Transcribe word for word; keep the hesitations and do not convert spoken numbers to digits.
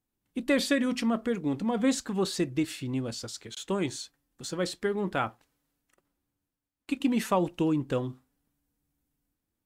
E terceira e última pergunta. Uma vez que você definiu essas questões, você vai se perguntar: o que que me faltou então?